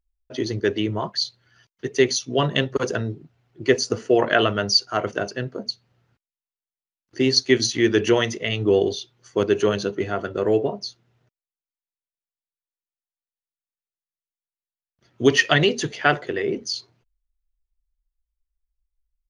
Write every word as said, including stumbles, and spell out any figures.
using the D MUX. It takes one input and gets the four elements out of that input. This gives you the joint angles for the joints that we have in the robot, which I need to calculate